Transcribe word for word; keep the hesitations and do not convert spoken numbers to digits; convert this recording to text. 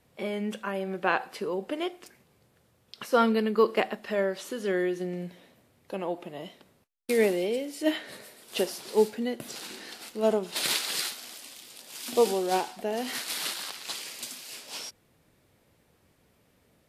and I am about to open it. So I'm gonna go get a pair of scissors and gonna open it. Here it is. Just open it. A lot of bubble wrap there.